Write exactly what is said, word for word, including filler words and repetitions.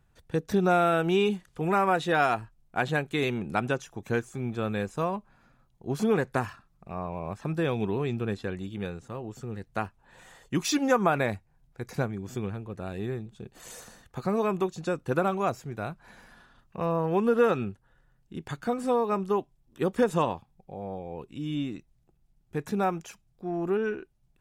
베트남이 동남아시아 아시안게임 남자축구 결승전에서 우승을 했다. 어, 삼 대 영으로 인도네시아를 이기면서 우승을 했다. 육십 년 만에 베트남이 우승을 한 거다. 박항서 감독 진짜 대단한 것 같습니다. 어, 오늘은 이 박항서 감독 옆에서 어, 이 베트남 축구를